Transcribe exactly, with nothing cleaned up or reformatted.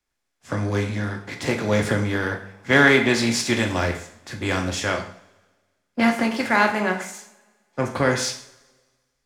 from what you take away from your very busy student life to be on the show. Yeah, thank you for having us. Of course.